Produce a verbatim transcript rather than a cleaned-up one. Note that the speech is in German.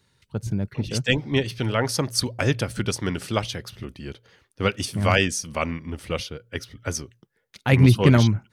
Spritze in der Küche. Ich denke mir, ich bin langsam zu alt dafür, dass mir eine Flasche explodiert. Weil ich ja. weiß, wann eine Flasche explodiert. Also eigentlich genau.